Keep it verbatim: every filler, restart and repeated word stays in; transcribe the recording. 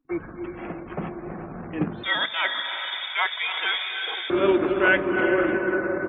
A little distracted.